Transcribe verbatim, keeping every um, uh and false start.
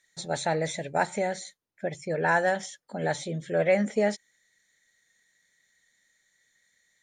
basales herbáceas, pecioladas, con las inflorescencias